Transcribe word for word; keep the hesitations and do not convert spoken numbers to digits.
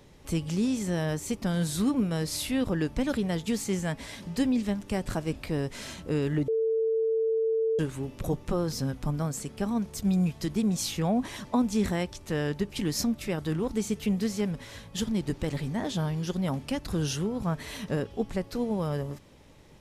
Cette église, c'est un zoom sur le pèlerinage diocésain deux mille vingt-quatre avec euh, le... Je vous propose pendant ces quarante minutes d'émission en direct depuis le sanctuaire de Lourdes, et c'est une deuxième journée de pèlerinage, hein, une journée en quatre jours euh, au plateau euh,